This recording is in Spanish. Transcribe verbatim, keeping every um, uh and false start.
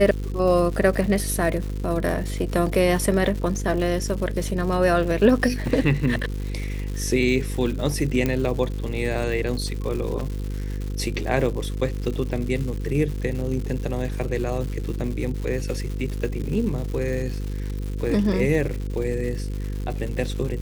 pero creo que es necesario. Ahora sí tengo que hacerme responsable de eso porque si no me voy a volver loca. Sí, full, ¿no? Si tienes la oportunidad de ir a un psicólogo, sí, claro, por supuesto, tú también nutrirte, ¿no? Intenta no dejar de lado que tú también puedes asistirte a ti misma, puedes, puedes Ujú. leer, puedes aprender sobre